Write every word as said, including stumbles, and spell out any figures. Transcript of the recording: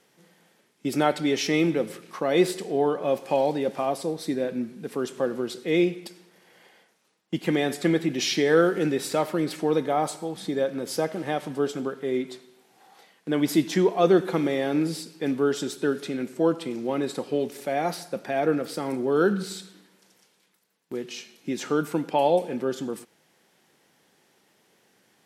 He's not to be ashamed of Christ or of Paul the apostle. See that in the first part of verse eight. He commands Timothy to share in the sufferings for the gospel. See that in the second half of verse number eight. And then we see two other commands in verses thirteen and fourteen. One is to hold fast the pattern of sound words, which he's heard from Paul in verse number